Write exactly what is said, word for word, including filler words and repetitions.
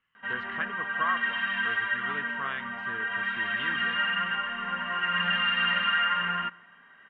There's kind of a problem, whereas if you're really trying to pursue music,